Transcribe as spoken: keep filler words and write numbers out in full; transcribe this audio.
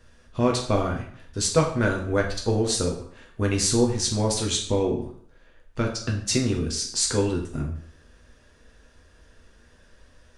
Hard by, the stockman wept also when he saw his master's bowl, but Antinous scolded them.